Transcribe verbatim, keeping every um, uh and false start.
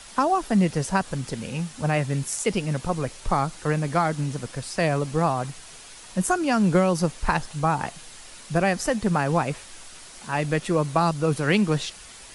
How often it has happened to me, when I have been sitting in a public park or in the gardens of a castle abroad, and some young girls have passed by, that I have said to my wife, "I bet you a bob those are English,"